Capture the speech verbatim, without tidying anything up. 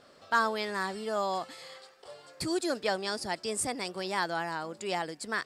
ပါဝင်လာပြီးတော့ထူးချွန်ပြောင်မြောက်စွာတင်ဆက်နိုင်ခွင့်ရသွားတာကိုတွေ့ရလို့ကျမ